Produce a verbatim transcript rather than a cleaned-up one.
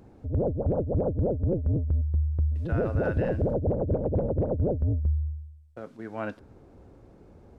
Dial that in. But we want it